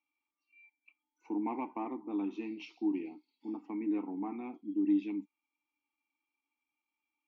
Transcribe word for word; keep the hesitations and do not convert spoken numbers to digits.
Formava part de la gens Cúria, una família romana d'origen.